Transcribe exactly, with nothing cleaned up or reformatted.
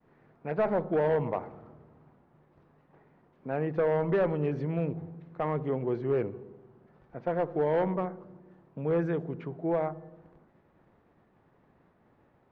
Nataka kuwaomba na nitawaombea Mwenyezi Mungu kama kiongozi wenu. Nataka kuwaomba muweze kuchukua